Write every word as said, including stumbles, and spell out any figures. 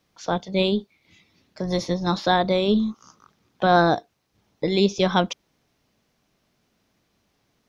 Saturday, because this is not Saturday, but at least you'll have